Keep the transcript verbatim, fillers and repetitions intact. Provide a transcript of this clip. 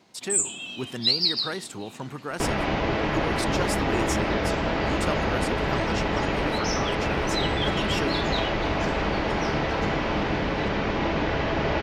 too, with the Name Your Price tool from Progressive. It works just the way it sounds. You tell Progressive how much you want to pay for car insurance, and they'll show you.